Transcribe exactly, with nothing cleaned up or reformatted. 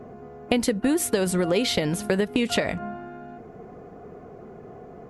and to boost those relations for the future.